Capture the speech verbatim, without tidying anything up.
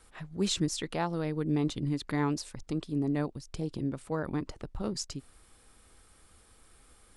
I wish Mister Galloway would mention his grounds for thinking the note was taken before it went to the post. He